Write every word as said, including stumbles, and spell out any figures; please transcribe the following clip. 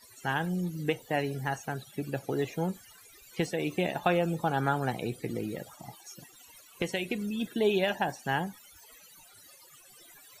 مثلا بهترین هستن تو فیلد خودشون کسایی که هایر میکنن معمولا ای پلیر هستن. کسایی که بی پلیر هستن